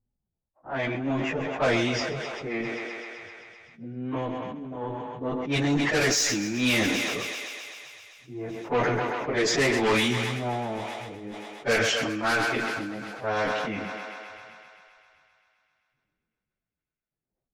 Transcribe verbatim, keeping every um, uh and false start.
Hay muchos países que no, no, no tienen crecimiento y es por, por ese egoísmo personal que tiene cada quien.